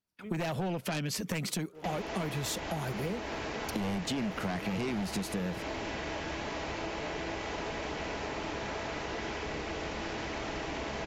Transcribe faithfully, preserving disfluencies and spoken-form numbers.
with our Hall of Famers, thanks to Otis Eyewear. Yeah, Jim Cracker, he was just a...